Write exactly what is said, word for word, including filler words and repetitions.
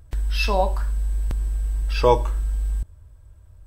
Шок. Шок.